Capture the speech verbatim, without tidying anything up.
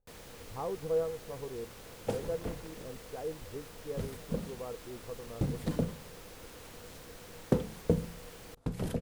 হাউঝয়াং শহরের maternity and child health কেয়ারে শুক্রবার এই ঘটনা ঘটেছে।